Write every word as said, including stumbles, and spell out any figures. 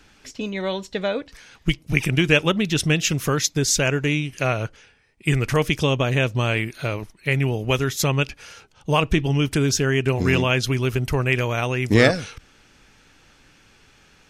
sixteen-year-olds to vote? We we can do that. Let me just mention first this Saturday uh, in the Trophy Club, I have my uh, annual weather summit. A lot of people move to this area, don't mm-hmm. realize we live in Tornado Alley. Yeah.